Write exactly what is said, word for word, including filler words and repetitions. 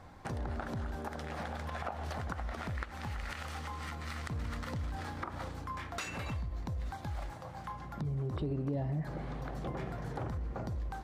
ये नीचे गिर गया है।